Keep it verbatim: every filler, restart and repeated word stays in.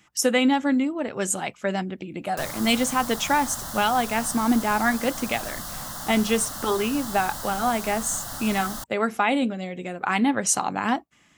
So they never knew what it was like for them to be together. And they just had to trust, well, I guess mom and dad aren't good together. And just believe that, well, I guess, you know, they were fighting when they were together. I never saw that.